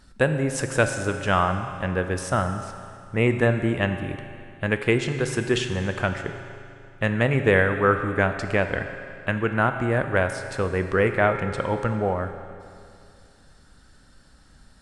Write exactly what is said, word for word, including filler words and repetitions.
Then these successes of John and of his sons made them be envied, and occasioned a sedition in the country. And many there were who got together, and would not be at rest till they brake out into open war,